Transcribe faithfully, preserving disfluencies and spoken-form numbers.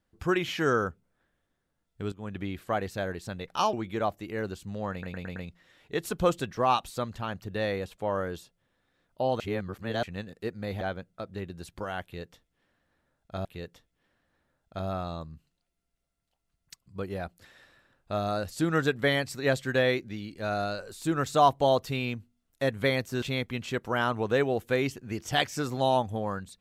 Pretty sure it was going to be Friday, Saturday, Sunday. I'll we get off the air this morning. It's supposed to drop sometime today as far as all the information. It may haven't updated this bracket. Uh, um, but, yeah. Uh, Sooners advanced yesterday. The uh, Sooner softball team advances championship round. Well, they will face the Texas Longhorns